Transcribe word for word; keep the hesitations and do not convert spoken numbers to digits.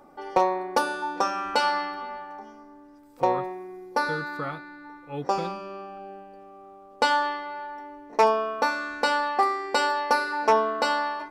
fourth, third fret, open,